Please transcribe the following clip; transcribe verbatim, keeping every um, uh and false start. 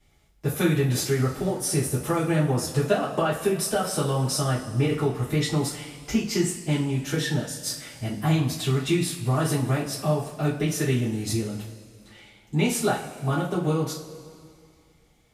The Food Industry Report says the program was developed by Foodstuffs alongside medical professionals, teachers and nutritionists, and aims to reduce rising rates of obesity in New Zealand. Nestlé, one of the world's